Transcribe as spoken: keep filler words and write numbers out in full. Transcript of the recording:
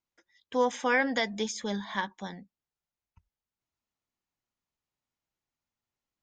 to affirm that this will happen.